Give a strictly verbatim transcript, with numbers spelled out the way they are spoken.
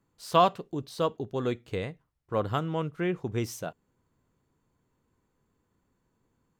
ছঠ উৎসৱ উপলক্ষে প্ৰধানমন্ত্ৰীৰ শুভেচ্ছা